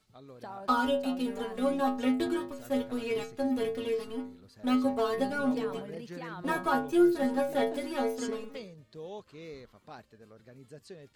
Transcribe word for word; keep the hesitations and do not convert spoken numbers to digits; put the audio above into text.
ఆరోగ్య కేంద్రంలో నా బ్లడ్ గ్రూప్ సరిపోయే రక్తం దొరకలేదని నాకు బాధగా ఉండేది. నాకు అత్యవసరంగా సర్జరీ అవసరమైంది.